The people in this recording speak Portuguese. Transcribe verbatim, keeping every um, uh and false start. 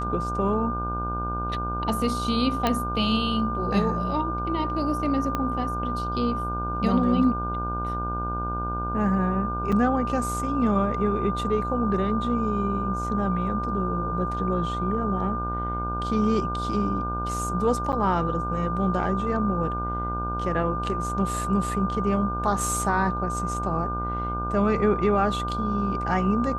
Gostou? Assisti faz tempo. Eu, eu acho que na época eu gostei, mas eu confesso pra ti que eu Não não lembro. lembro. Aham. E não, é que assim, ó, eu, eu tirei como grande ensinamento do- da trilogia lá que, que, que s- duas palavras, né? Bondade e amor, que era o que eles no, fi- no fim queriam passar com essa história. Então eu, eu acho que ainda